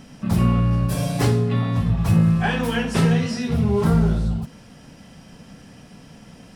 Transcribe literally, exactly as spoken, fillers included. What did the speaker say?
And Wednesday's even worse.